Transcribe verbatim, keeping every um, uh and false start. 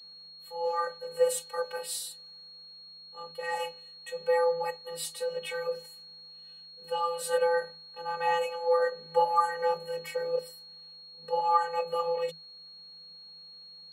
for this purpose, okay, to bear witness to the truth. Those that are, and I'm adding a word, born of the truth, born of the Holy Spirit.